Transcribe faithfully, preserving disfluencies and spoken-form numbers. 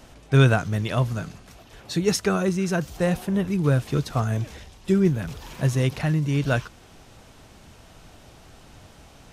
there were that many of them. So yes guys, these are definitely worth your time doing them, as they can indeed like